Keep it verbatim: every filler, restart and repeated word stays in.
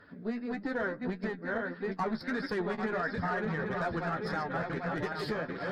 We, we did our, we did, I was going to say we did our time here, but that would not sound like it should.